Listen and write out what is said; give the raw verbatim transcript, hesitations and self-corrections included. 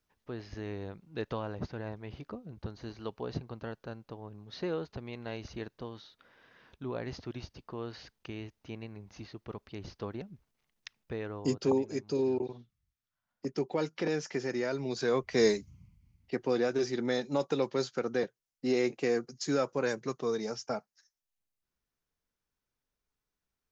pues de, de toda la historia de México. Entonces lo puedes encontrar tanto en museos, también hay ciertos lugares turísticos que tienen en sí su propia historia, ¿Y pero tú, también hay y tú, museos. y tú cuál crees que sería el museo que, que podrías decirme no te lo puedes perder? ¿Y en qué ciudad, por ejemplo, podría estar?